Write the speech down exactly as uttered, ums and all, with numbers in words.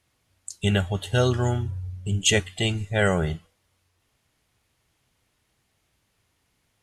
In a hotel room injecting heroin.